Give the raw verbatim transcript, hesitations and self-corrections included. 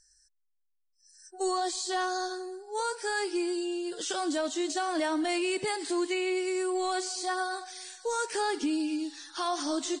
我想我可以用双脚去丈量每一片土地，我想我可以好好去